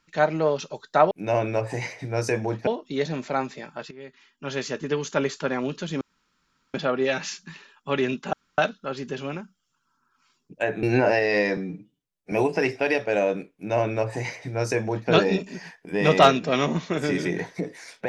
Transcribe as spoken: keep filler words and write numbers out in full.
Carlos octavo. No, no sé, no sé mucho. Y es en Francia, así que no sé si a ti te gusta la historia mucho, si me sabrías orientar, o si te suena. Eh, no, eh, me gusta la historia, pero no, no sé, no sé mucho no, de, de... No tanto, ¿no? Sí, sí.